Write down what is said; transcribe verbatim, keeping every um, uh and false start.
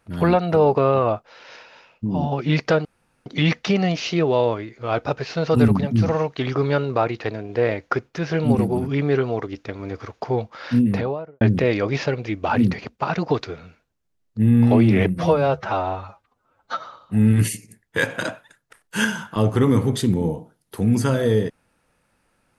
아, 폴란드어가 음, 어, 일단 읽기는 쉬워. 이거 알파벳 순서대로 음, 그냥 음, 쭈루룩 읽으면 말이 되는데 그 뜻을 모르고 음, 의미를 모르기 때문에 그렇고 음, 대화를 할 음, 때 여기 사람들이 말이 음, 되게 빠르거든. 거의 래퍼야 음, 다. 음. 아, 그러면 혹시 뭐, 동사의